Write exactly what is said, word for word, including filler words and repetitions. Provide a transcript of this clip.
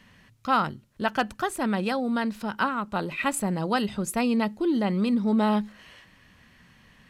قال: لقد قسم يوما فأعطى الحسن والحسين كلا منهما